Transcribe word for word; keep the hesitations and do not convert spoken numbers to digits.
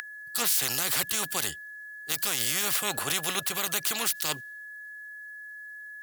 ଏକ ସେନା ଘାଟି ଉପରେ ଏକ ୟୁଏଫଓ ଘୁରି ବୁଲୁଥିବାର ଦେଖି ମୁଁ ସ୍ତବ୍ଧ